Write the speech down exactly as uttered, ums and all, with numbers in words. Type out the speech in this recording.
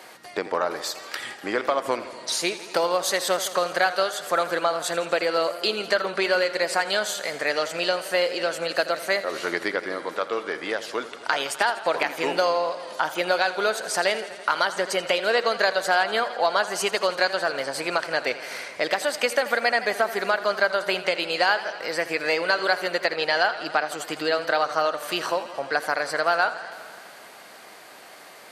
temporales. Miguel Palazón. Sí, todos esos contratos fueron firmados en un periodo ininterrumpido de tres años, entre dos mil once y dos mil catorce. Claro, eso quiere decir que ha tenido contratos de días sueltos. Ahí está, porque haciendo, haciendo cálculos salen a más de ochenta y nueve contratos al año o a más de siete contratos al mes, así que imagínate. El caso es que esta enfermera empezó a firmar contratos de interinidad, es decir, de una duración determinada y para sustituir a un trabajador fijo con plaza reservada.